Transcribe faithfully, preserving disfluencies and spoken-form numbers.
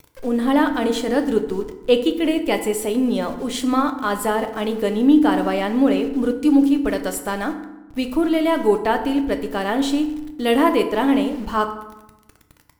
उन्हाळा आणि शरद ऋतूत एकीकडे त्याचे सैन्य उष्मा, आजार आणि गनिमी कारवायांमुळे मृत्युमुखी पडत असताना विखुरलेल्या गोटातील प्रतिकारांशी लढा देत राहणे भाग